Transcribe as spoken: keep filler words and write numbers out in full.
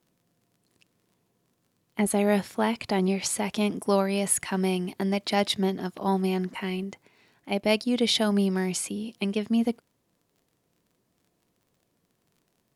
As I reflect on your second glorious coming and the judgment of all mankind, I beg you to show me mercy and give me the